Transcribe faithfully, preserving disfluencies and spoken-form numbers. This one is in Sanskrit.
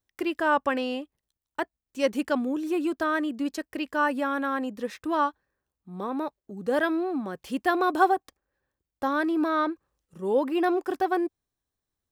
द्विचक्रिकापणे अत्यधिकमूल्ययुतानि द्विचक्रिकायानानि दृष्ट्वा मम उदरं मथितम् अभवत्, तानि मां रोगिणं कृतवन्ति।